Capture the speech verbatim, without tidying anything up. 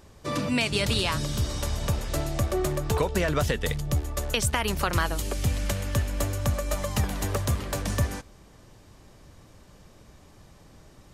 Mediodía. COPE Albacete. Estar informado.